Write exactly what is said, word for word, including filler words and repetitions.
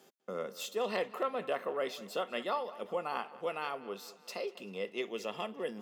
uh, still had Christmas decorations up. Now, y'all, when I when I was taking it, it was one hundred